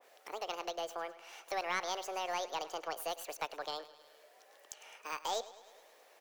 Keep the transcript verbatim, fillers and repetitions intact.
I think they're going to have big days for him. Threw in Robbie Anderson there late, got him ten point six, respectable game. Uh, Abe.